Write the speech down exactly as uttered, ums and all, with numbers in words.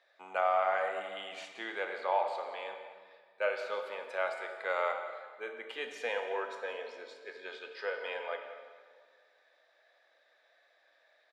Nice. Dude, that is awesome, man. That is so fantastic. Uh, the, the kids saying words thing is just, it's just a trip, man. Like,